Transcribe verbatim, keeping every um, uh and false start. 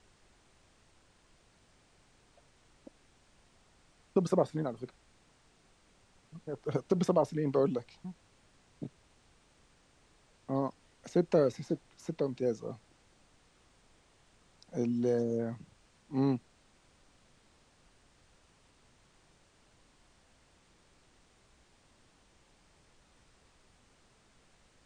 طب سبع سنين على فكره. طب سبع سنين بقول لك. اه، ستة ست ستة امتياز اه. ال امم